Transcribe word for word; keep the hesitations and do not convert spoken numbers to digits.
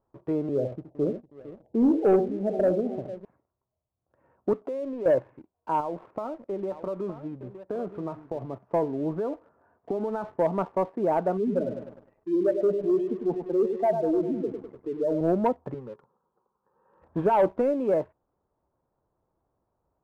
T M F C e outros representantes. O T M F alfa, ele é produzido tanto na forma solúvel como na forma associada à membrana. E ele é composto por três cadeias idênticas. Ele é um homotrímero. Já o T N F